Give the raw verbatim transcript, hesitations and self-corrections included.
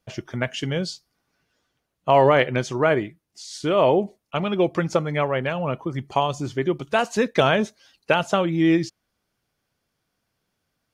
your connection is. All right, and it's ready. So I'm going to go print something out right now. I want to quickly pause this video, but that's it, guys. That's how you use